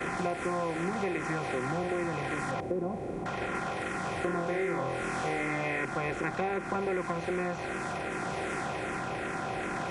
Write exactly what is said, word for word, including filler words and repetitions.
Plato muy delicioso, muy muy delicioso, pero como te digo, eh, pues acá cuando lo consumes